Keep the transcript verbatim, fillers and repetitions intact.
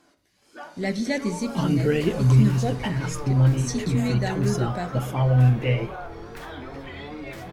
La villa des Épinay est une voie publique située dans le de Paris.